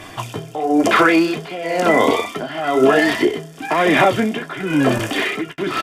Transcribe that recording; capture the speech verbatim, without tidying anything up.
Oh, pray tell, how was it? I haven't a clue. It was